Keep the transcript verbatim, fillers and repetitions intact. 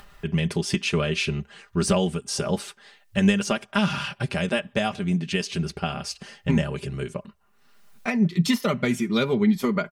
mental situation resolve itself. And then it's like, ah, okay, that bout of indigestion has passed and now we can move on. And just on a basic level, when you talk about